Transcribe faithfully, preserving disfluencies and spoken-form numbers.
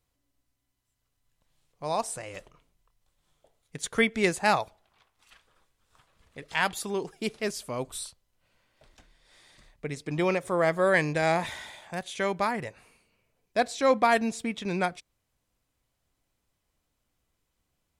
Well, I'll say it. It's creepy as hell. It absolutely is, folks. But he's been doing it forever, and uh, that's Joe Biden. That's Joe Biden's speech in a nutshell.